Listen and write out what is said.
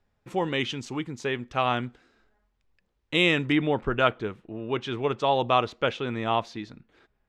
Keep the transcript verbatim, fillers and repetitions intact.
formation so we can save time and be more productive, which is what it's all about, especially in the off season.